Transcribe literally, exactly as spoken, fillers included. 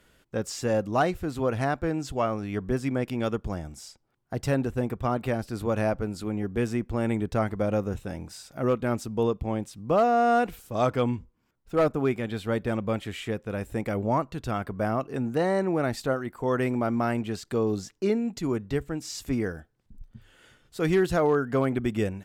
that said, life is what happens while you're busy making other plans. I tend to think a podcast is what happens when you're busy planning to talk about other things. I wrote down some bullet points, but fuck them. Throughout the week, I just write down a bunch of shit that I think I want to talk about, and then when I start recording, my mind just goes into a different sphere. So here's how we're going to begin.